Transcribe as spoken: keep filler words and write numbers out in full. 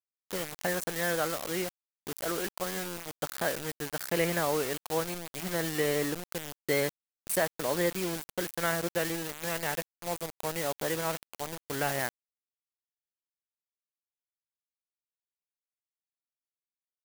المحامي مثلا يعرض عليه القضية ويسأله ايه القوانين المتدخلة هنا او ايه القوانين هنا اللي ممكن تساعد في القضية دي، والذكاء الاصطناعي هيرد عليه انه يعني عارف معظم القوانين او تقريبا عارف القوانين كلها يعني.